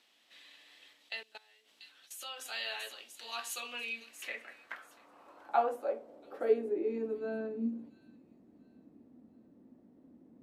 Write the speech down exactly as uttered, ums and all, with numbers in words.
And I'm so excited. I like lost so many. I was like crazy, and then